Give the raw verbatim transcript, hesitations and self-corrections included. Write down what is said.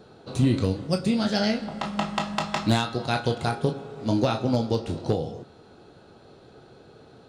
Wedi kok. Wedi masalahe. Nek aku katut-katut, mengko aku nampa duka.